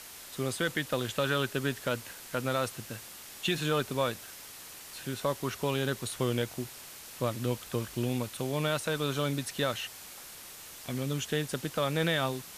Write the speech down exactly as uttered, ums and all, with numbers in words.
su nas sve pitali šta želite biti kad, kad narastete. Čim se želite baviti? Svako u školi je rekao svoju neku stvar, doktor, glumac, ovo ono, ja sam rekao da želim biti skijaš. A mi onda učiteljica pitala, ne, ne, ali